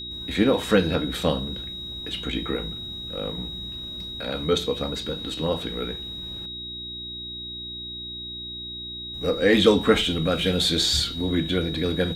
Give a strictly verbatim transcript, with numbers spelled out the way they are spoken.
If you're not friends having fun, it's pretty grim. Um, and most of our time is spent just laughing, really. That age-old question about Genesis, will we do anything together again?